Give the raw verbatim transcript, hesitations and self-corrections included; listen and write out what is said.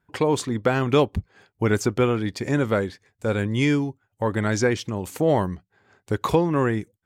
closely bound up with its ability to innovate that a new organizational form, the culinary